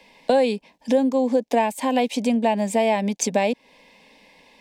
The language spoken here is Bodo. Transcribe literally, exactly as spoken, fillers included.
ओइ, रोंगौ होत्रा सालायफिदिंब्लानो जाया मिथिबाय।